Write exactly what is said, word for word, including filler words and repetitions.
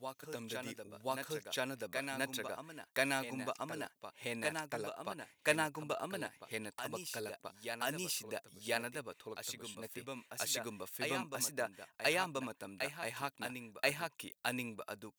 ꯋꯥꯈꯜꯗꯗꯤ ꯋꯥꯈꯜ ꯆꯥꯟꯅꯗꯕ ꯅꯠꯇ꯭ꯔꯒ ꯀꯅꯥꯒꯨꯝꯕ ꯑꯃꯅ ꯍꯦꯟꯅ ꯇꯜꯂꯛꯄ ꯀꯅꯥꯒꯨꯝꯕ ꯑꯃꯅ ꯍꯦꯟꯅ ꯊꯕꯛ ꯀꯜꯂꯛꯄ ꯑꯅꯤꯁꯤꯗ ꯌꯥꯅꯗꯕ ꯊꯣꯛꯂꯛꯄꯁꯨ ꯅꯠꯇꯦ꯫ ꯑꯁꯤꯒꯨꯝꯕ ꯐꯤꯚꯝ ꯑꯁꯤꯗ ꯑꯌꯥꯝꯕ ꯃꯇꯝꯗ ꯑꯩꯍꯥꯛꯅ ꯑꯩꯍꯥꯛꯀꯤ ꯑꯅꯤꯡꯕ ꯑꯗꯨ